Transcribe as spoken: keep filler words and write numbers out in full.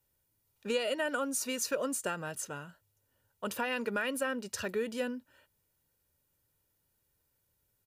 Wir erinnern uns, wie es für uns damals war und feiern gemeinsam die Tragödien